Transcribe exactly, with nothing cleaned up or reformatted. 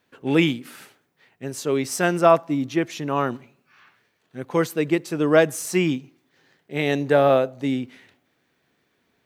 leave. And so he sends out the Egyptian army. And of course they get to the Red Sea, and uh, the